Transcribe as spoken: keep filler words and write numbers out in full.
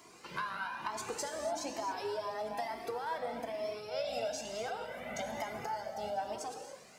a, a escuchar música y a interactuar entre ellos y yo, yo encantada, tío. A mí esas